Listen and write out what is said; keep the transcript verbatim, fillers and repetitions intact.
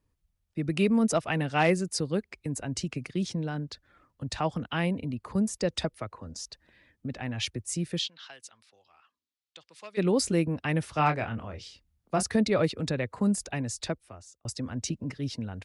Wir begeben uns auf eine Reise zurück ins antike Griechenland und tauchen ein in die Kunst der Töpferkunst mit einer spezifischen Halsamphora. Doch bevor wir loslegen, eine Frage an euch. Was könnt ihr euch unter der Kunst eines Töpfers aus dem antiken Griechenland